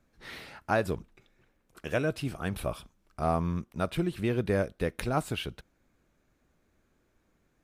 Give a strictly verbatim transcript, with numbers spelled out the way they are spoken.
Also, relativ einfach. Ähm, natürlich wäre der, der klassische